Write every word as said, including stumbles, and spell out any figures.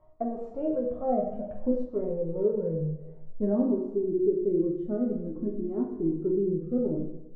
and the stately pines kept whispering and murmuring. It almost seemed as if they were chiding the quaking aspens for being frivolous.